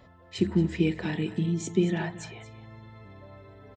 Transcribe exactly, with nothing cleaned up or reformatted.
și cum fiecare inspirație